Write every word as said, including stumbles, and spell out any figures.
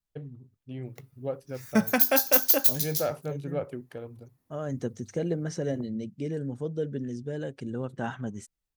بحب ليهم الوقت ده بتاعهم. اه. تيجي انت افلام دلوقتي والكلام ده. اه انت بتتكلم مثلا ان الجيل المفضل بالنسبة لك اللي هو بتاع احمد السقا.